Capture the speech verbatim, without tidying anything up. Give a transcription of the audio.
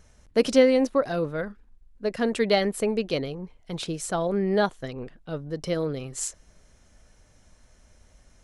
The cotillions were over, the country dancing beginning, and she saw nothing of the Tilneys.